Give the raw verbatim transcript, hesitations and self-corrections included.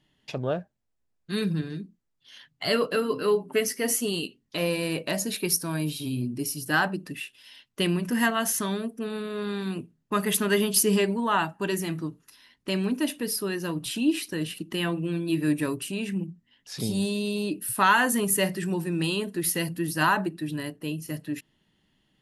não é? Uhum. Eu, eu, eu penso que assim, é, essas questões de, desses hábitos têm muito relação com, com a questão da gente se regular. Por exemplo, tem muitas pessoas autistas que têm algum nível de autismo Sim. que fazem certos movimentos, certos hábitos, né? Tem certos